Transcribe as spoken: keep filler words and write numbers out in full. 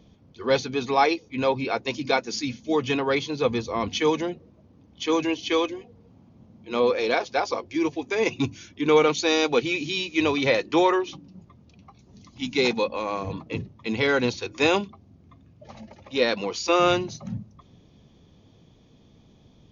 The rest of his life, you know, he I think he got to see four generations of his um children, children's children. You know, hey, that's that's a beautiful thing. You know what I'm saying? But he he, you know, he had daughters. He gave a um an inheritance to them. He had more sons.